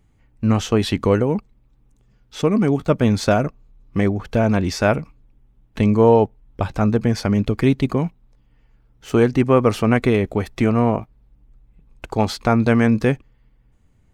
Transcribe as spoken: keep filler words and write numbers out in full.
No soy psicólogo. Solo me gusta pensar, me gusta analizar. Tengo bastante pensamiento crítico. Soy el tipo de persona que cuestiono constantemente